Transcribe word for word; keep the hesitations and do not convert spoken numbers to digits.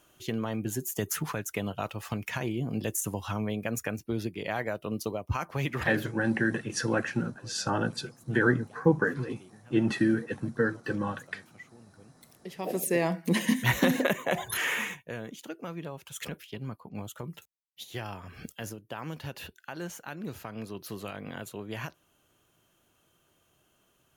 in meinem Besitz der Zufallsgenerator von Kai und letzte Woche haben wir ihn ganz, ganz böse geärgert und sogar Parkway Drive has rendered a selection of his sonnets very appropriately into Edinburgh Demotic. Ich hoffe es sehr. Ich drücke mal wieder auf das Knöpfchen, mal gucken, was kommt. Ja, also damit hat alles angefangen sozusagen. Also wir hatten